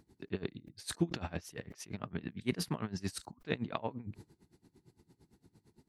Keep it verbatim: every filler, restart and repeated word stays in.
äh, Scooter heißt die Echse, genau. Jedes Mal, wenn sie Scooter in die Augen